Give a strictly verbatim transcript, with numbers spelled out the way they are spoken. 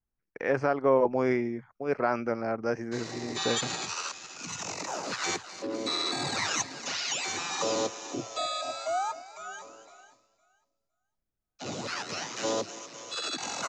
Es algo muy, muy random, la verdad, si te soy sincero.